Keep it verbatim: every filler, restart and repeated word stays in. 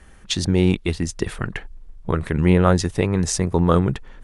which is me, it is different. One can realize a thing in a single moment,